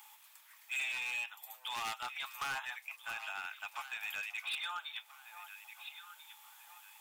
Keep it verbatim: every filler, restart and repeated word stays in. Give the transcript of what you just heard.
eh, junto a Damián Mahler, que está en la, la parte de la dirección y